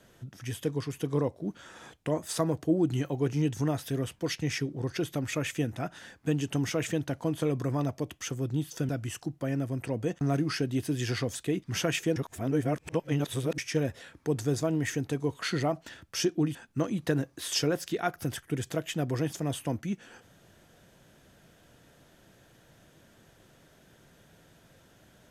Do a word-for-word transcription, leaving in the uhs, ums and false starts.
dwudziestego szóstego roku, to w samo południe o godzinie dwunastej rozpocznie się uroczysta msza święta. Będzie to msza święta koncelebrowana pod przewodnictwem biskupa Jana Wątroby, nariuszy diecezji rzeszowskiej. Msza święta pod wezwaniem Świętego Krzyża przy ulicy. No i ten strzelecki akcent, który w trakcie nabożeństwa nastąpi,